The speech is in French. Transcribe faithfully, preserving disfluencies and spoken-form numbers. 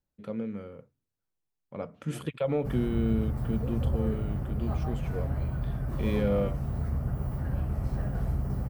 quand même euh, voilà, plus fréquemment que, que d'autres que d'autres choses, tu vois. Et, euh,